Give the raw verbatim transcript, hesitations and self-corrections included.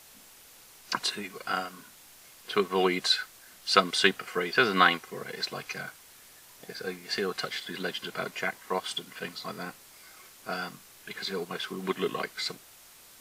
to um, to avoid some super freeze. There's a name for it. It's like a, it's a you see all touches these legends about Jack Frost and things like that, um, because it almost would look like some